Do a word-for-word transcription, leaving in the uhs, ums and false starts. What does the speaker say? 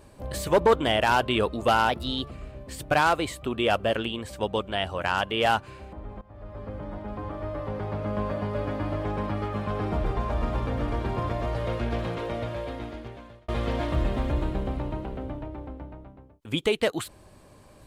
Svobodné rádio uvádí zprávy studia Berlín Svobodného rádia. Vítejte u